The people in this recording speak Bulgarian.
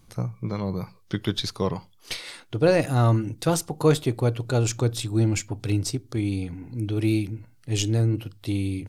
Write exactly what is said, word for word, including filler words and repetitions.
Та, дано да приключи скоро. Добре, а, това спокойствие, което казваш, което си го имаш по принцип и дори ежедневното ти